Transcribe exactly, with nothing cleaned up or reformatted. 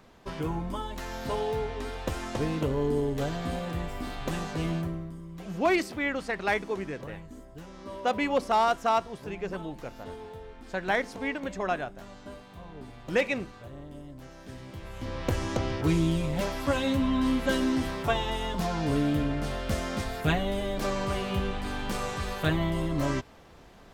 Show my soul with all that is within. वही speed उस satellite को भी देते हैं, तभी वो साथ साथ उस तरीके से मूव करता है। सैटेलाइट स्पीड में छोड़ा जाता है, लेकिन We have friends and family, family, family.